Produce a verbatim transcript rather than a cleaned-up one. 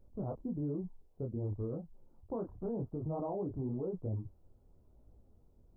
Perhaps you do, said the Emperor, for experience does not always mean wisdom.